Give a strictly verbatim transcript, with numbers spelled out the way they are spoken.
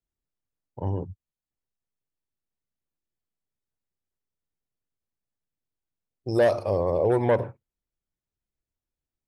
مم. لا، آه، أول مرة.